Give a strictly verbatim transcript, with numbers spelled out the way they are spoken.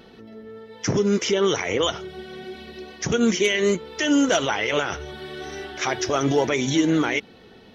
春天来了，春天真的来了，它穿过被阴霾